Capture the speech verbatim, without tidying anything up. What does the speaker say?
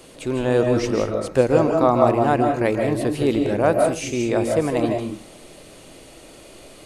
Acțiunile rușilor. Sperăm ca marinarii ucraineni să fie eliberați și asemenea